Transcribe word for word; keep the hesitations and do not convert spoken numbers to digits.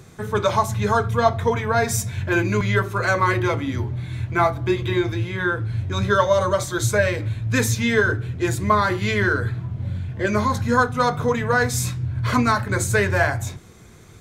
For the Husky heartthrob Cody Rice, and a new year for M I W. Now at the beginning of the year, you'll hear a lot of wrestlers say, "This year is my year." And the Husky heartthrob Cody Rice, I'm not going to say that.